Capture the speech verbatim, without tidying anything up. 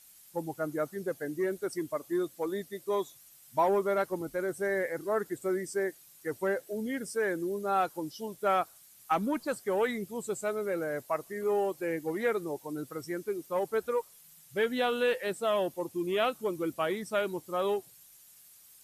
como candidato independiente, sin partidos políticos, va a volver a cometer ese error que usted dice que fue unirse en una consulta a muchas que hoy incluso están en el partido de gobierno con el presidente Gustavo Petro? ¿Ve viable esa oportunidad cuando el país ha demostrado